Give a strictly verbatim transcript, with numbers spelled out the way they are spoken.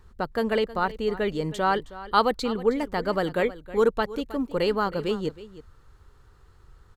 பக்கங்களைப் பார்த்தீர்கள் என்றால் அவற்றில் உள்ள தகவல்கள் ஒரு பத்திக்கும் குறைவாகவே இருக்கும்.